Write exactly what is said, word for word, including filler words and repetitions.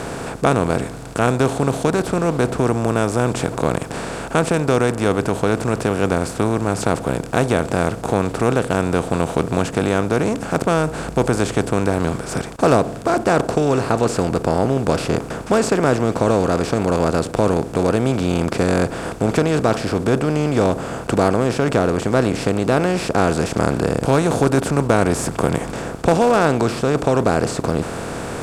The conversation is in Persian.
بنابراین قند خون خودتون رو به طور منظم چک کنید. همچنین داروی دیابت خودتون رو طبق دستور مصرف کنید. اگر در کنترل قند خون خود مشکلی هم دارین حتما با پزشکتون در میون بذارید. حالا بعد در کل حواسمون به پاهامون باشه. ما یه سری مجموعه کارها و روش‌های مراقبت از پا رو دوباره میگیم که ممکنه یه بخشش رو بدونین یا تو برنامه اشاره کرده باشین، ولی شنیدنش ارزشمنده. پای خودتون رو بررسی کنید. پاها و انگشتای پا رو بررسی کنید.